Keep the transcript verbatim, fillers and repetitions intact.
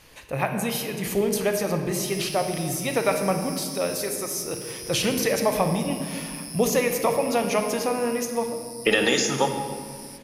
Dann hatten sich die Fohlen zuletzt ja so ein bisschen stabilisiert. Da dachte man, gut, da ist jetzt das, das Schlimmste erstmal vermieden. Muss er jetzt doch um seinen Job zittern in der nächsten Woche? In der nächsten Woche?